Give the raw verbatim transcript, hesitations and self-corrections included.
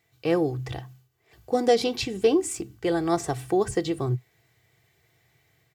é outra. Quando a gente vence pela nossa força de vontade,